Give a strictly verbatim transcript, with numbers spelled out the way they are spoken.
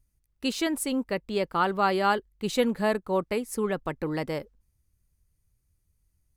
கிஷன் சிங் கட்டிய கால்வாயால் கிஷன்கர் கோட்டை சூழப்பட்டுள்ளது.